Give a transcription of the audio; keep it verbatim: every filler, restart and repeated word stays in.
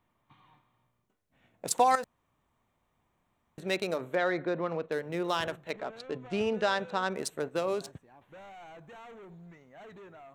As far as is making a very good one with their new line of pickups. The Dean dime time is for those